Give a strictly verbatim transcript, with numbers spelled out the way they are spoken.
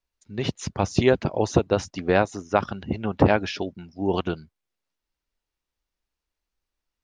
Nichts passiert, außer dass diverse Sachen hin- und hergeschoben wurden.